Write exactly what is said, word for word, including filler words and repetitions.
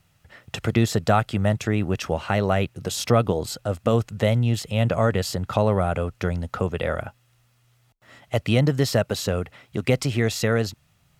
to produce a documentary which will highlight the struggles of both venues and artists in Colorado during the COVID era. At the end of this episode, you'll get to hear Sarah's